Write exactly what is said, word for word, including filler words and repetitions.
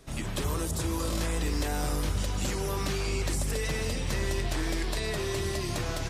You don't have to admit it now. You want me to stay.